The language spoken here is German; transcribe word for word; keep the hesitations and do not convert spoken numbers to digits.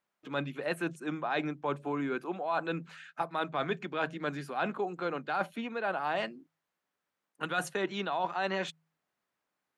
man die Assets im eigenen Portfolio jetzt umordnen, habe mal ein paar mitgebracht, die man sich so angucken kann. Und da fiel mir dann ein, und was fällt Ihnen auch ein, Herr